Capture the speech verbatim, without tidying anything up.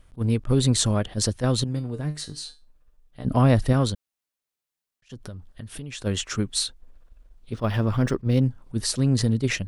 when the opposing side has a thousand men with axes, and I a thousand, at them and finish those troops. If I have a hundred men with slings in addition,